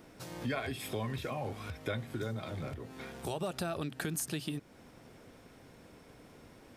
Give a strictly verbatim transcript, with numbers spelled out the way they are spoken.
Ja, ich freue mich auch. Danke für deine Einladung. Roboter und künstliche